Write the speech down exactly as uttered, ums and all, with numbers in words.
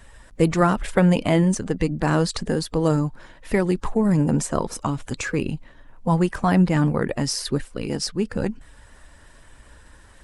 They dropped from the ends of the big boughs to those below, fairly pouring themselves off the tree, while we climbed downward as swiftly as we could.